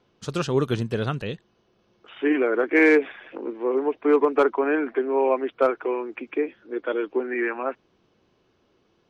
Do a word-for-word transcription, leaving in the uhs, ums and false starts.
Vosotros seguro que es interesante, ¿eh? Sí, la verdad que pues, hemos podido contar con él. Tengo amistad con Quique, de Tarelcuen y demás.